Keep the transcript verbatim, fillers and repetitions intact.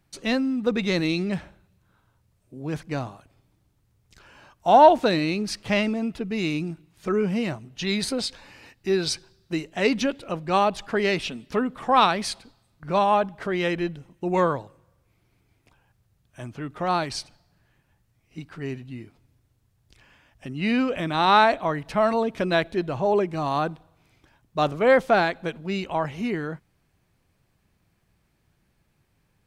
In the beginning with God. All things came into being through him. Jesus is the agent of God's creation. Through Christ, God created the world. And through Christ, he created you. And you and I are eternally connected to holy God by the very fact that we are here